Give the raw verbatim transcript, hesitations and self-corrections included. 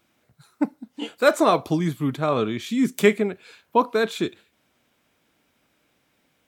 That's not police brutality. She's kicking... Fuck that shit.